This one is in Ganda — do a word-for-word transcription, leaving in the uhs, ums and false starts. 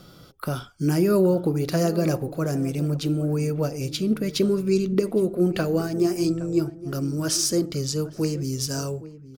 naye owookubiri tayagala kukola mirimu gimuweebwa, ekintu ekimuviiriddeko okuntawaanya ennyo nga muwa ssente ez'okwebezaawo.